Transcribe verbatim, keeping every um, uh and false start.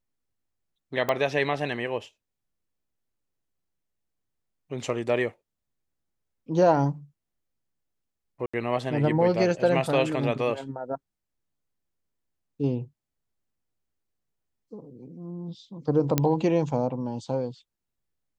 Y aparte así hay más enemigos. En solitario. Ya. Porque no vas en Pero equipo y tampoco quiero tal. Es estar más todos enfadándome contra porque me todos. han matado. Sí. Mm, Pero tampoco quiero enfadarme, ¿sabes?